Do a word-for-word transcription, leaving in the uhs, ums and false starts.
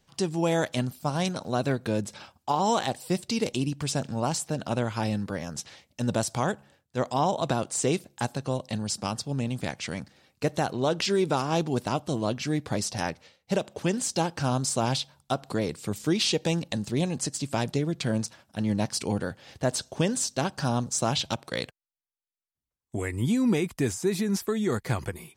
activewear, and fine leather goods, all at fifty to eighty percent less than other high-end brands. And the best part? They're all about safe, ethical, and responsible manufacturing. Get that luxury vibe without the luxury price tag. Hit up quince.com slash upgrade for free shipping and three sixty-five day returns on your next order. That's quince.com slash upgrade. When you make decisions for your company,